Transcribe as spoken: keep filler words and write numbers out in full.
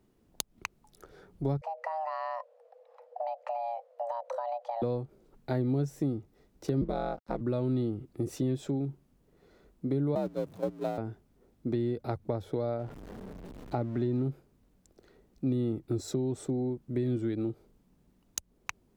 Ai mesi tiemba ablauni nsiesu belua dotobla be akpasua ablenu ni nsoso be nzuenu.